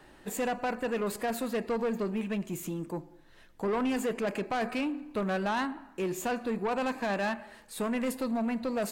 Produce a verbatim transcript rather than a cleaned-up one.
Tercera parte de los casos de todo el dos mil veinticinco. Colonias de Tlaquepaque, Tonalá, El Salto y Guadalajara son en estos momentos las